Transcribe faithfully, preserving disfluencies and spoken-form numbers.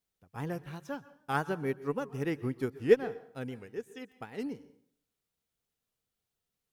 तपाईँलाई थाहा छ, आज मेट्रोमा धेरै घुइँचो थिएन अनि मैले सिट पाएँ नि।